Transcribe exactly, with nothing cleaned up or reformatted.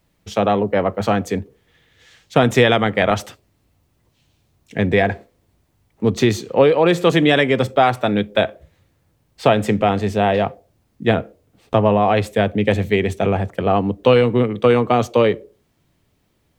jos saadaan lukea vaikka Sainzin, Sainzin elämänkerrasta. En tiedä. Mutta siis olisi tosi mielenkiintoista päästä nyt Sainzin pään sisään ja, ja tavallaan aistia, että mikä se fiilis tällä hetkellä on. Mutta toi on, toi on kans toi